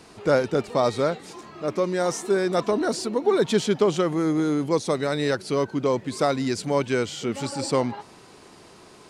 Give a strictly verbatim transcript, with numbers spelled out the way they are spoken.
te, te twarze. Natomiast, natomiast w ogóle cieszy to, że wrocławianie jak co roku dopisali, jest młodzież, wszyscy są